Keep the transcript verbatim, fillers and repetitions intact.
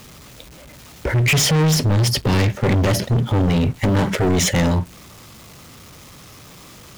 Purchasers must buy for investment only and not for resale.